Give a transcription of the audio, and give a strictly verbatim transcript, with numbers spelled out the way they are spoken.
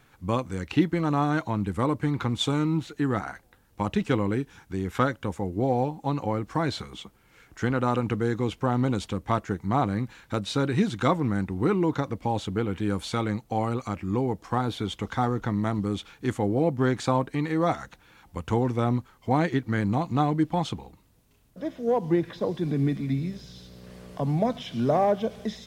but they're keeping an eye on developing concerns Iraq, particularly the effect of a war on oil prices. Trinidad and Tobago's Prime Minister Patrick Manning had said his government will look at the possibility of selling oil at lower prices to CARICOM members if a war breaks out in Iraq, but told them why it may not now be possible. If war breaks out in the Middle East, a much larger issue